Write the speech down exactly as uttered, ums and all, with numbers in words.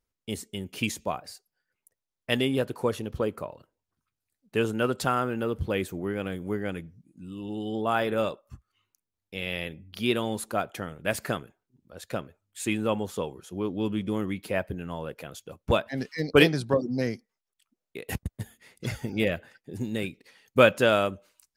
in, in key spots. And then you have to question the play calling. There's another time and another place where we're gonna we're gonna light up and get on Scott Turner. That's coming. That's coming. Season's almost over, so we'll we'll be doing recapping and all that kind of stuff. But and and, but and it, his brother Nate. Yeah, yeah, Nate. But uh,